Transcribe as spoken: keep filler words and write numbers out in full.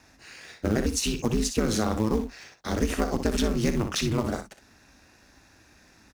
Levicí odjistil závoru a rychle otevřel jedno křídlo vrat.